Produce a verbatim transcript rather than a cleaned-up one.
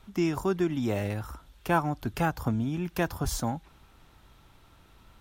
des Redelières, quarante-quatre mille quatre cents